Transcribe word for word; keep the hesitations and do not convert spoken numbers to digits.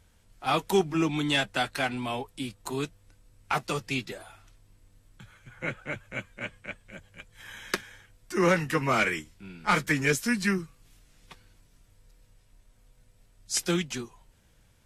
Aku belum menyatakan mau ikut atau tidak. Tuhan kemari, hmm. artinya setuju. Setuju.